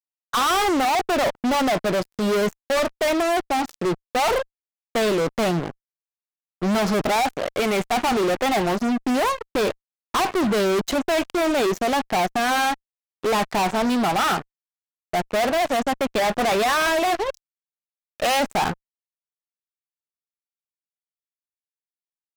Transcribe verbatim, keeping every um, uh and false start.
Ah, no, pero, no, no, pero si es por tema de constructor, te lo tengo. Nosotras en esta familia tenemos un tío que, ah, pues de hecho fue quien le hizo la casa, la casa a mi mamá. ¿Te acuerdas? Esa que queda por allá lejos. Esa.